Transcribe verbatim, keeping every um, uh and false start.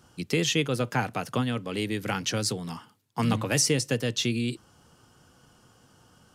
A térség az a Kárpát-kanyarban lévő Vrancsa zóna. Annak a veszélyeztetettségi